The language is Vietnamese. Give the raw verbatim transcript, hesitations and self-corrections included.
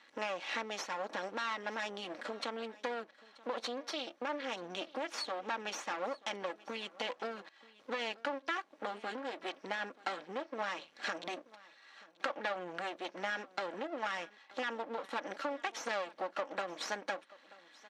Ngày hai mươi sáu tháng ba năm hai nghìn không trăm lẻ bốn, Bộ Chính trị ban hành nghị quyết số ba mươi sáu N Q T U về công tác đối với người Việt Nam ở nước ngoài, khẳng định cộng đồng người Việt Nam ở nước ngoài là một bộ phận không tách rời của cộng đồng dân tộc.